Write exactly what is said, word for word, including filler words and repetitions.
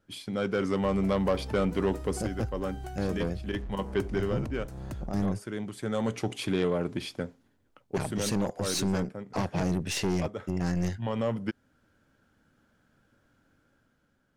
Schneider zamanından başlayan Drogba'sıydı falan. Evet, çilek, evet. çilek muhabbetleri vardı ya. Galatasaray'ın bu sene ama çok çileği vardı işte. Ya bu sene Osimhen apayrı bir şey yaptı yani. Manav